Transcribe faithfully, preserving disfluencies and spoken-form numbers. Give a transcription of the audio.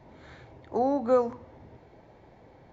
угол